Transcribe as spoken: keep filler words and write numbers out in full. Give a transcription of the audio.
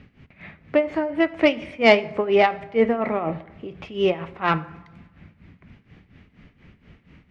Beth oedd y ffeithiau fwyaf diddorol i ti a pham?